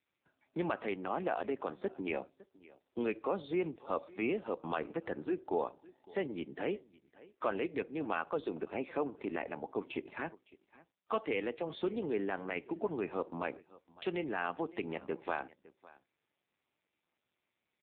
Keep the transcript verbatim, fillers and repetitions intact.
Nhưng mà thầy nói là ở đây còn rất nhiều. Người có duyên, hợp vía, hợp mệnh với thần dư của sẽ nhìn thấy. Còn lấy được nhưng mà có dùng được hay không thì lại là một câu chuyện khác. Có thể là trong số những người làng này cũng có người hợp mệnh, cho nên là vô tình nhặt được vàng.